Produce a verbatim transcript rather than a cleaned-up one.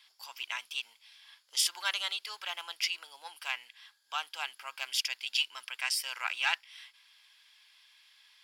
covid sembilan belas. Sehubungan dengan itu, Perdana Menteri mengumumkan bantuan program strategik memperkasa rakyat